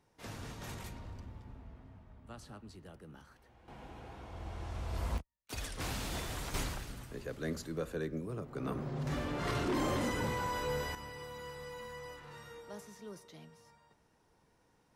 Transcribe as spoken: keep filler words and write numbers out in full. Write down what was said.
Was haben Sie da gemacht? Ich habe längst überfälligen Urlaub genommen. Was ist los, James?